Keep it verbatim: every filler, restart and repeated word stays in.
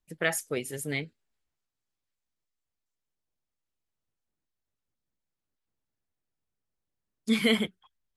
para as coisas, né?